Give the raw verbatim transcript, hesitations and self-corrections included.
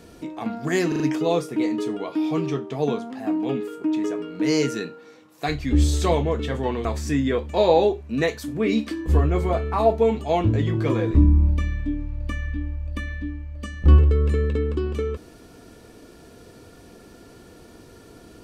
I'm really close to getting to one hundred dollars per month, which is amazing. Thank you so much, everyone, and I'll see you all next week for another album on a ukulele.